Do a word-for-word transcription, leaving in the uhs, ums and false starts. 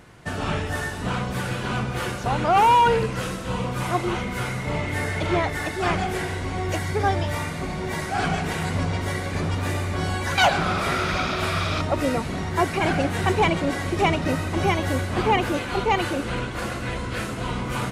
Sunrise! Probably. It can't, it can't. It's behind me. Okay, no. I'm panicking. I'm panicking. I'm panicking. I'm panicking. I'm panicking. I'm panicking.